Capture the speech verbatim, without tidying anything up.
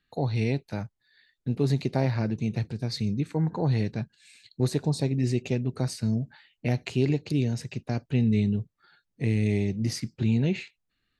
correta, eu não estou dizendo que está errado quem interpreta assim, de forma correta, você consegue dizer que a educação é aquela criança que está aprendendo eh, disciplinas,